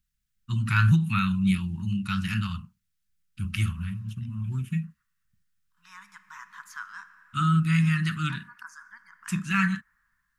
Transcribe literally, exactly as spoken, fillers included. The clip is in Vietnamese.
Ông càng hút vào nhiều ông càng dễ ăn đòn, kiểu kiểu đấy, nói chung là vui phết. Nghe nó Nhật Bản thật sự á. Ừ, nghe nghe Nhật ừ. Thực ra nhá,